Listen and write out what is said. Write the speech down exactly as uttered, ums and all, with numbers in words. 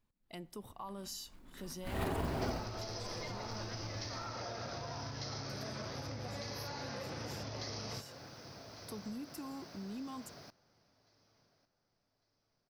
En toch alles gezegd. Tot nu toe niemand